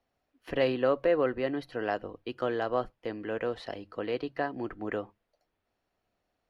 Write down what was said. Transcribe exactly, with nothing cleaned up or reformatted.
fray Lope volvió a nuestro lado, y con la voz temblorosa y colérica murmuró: